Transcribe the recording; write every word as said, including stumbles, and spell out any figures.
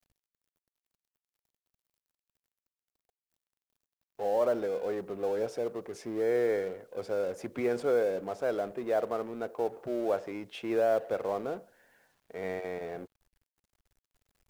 Órale, oye, pues lo voy a hacer porque sí, eh, o sea, sí pienso de más adelante ya armarme una copu así chida, perrona. eh,